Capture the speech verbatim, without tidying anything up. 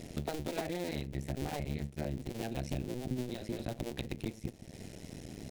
no tanto el área de, de ser maestra, de enseñarle hacia alumno y así, o sea, como que te quieres